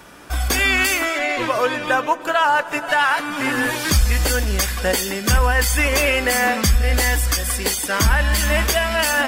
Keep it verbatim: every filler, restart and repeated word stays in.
بقول ده بكرة تتعدل الدنيا، اختل موازينا لناس خسيسة على